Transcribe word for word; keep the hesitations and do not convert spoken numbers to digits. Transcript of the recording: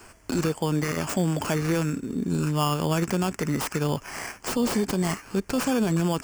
入れ込んで本も借りるようには割となってるんですけど、そうするとね、フットサルの荷物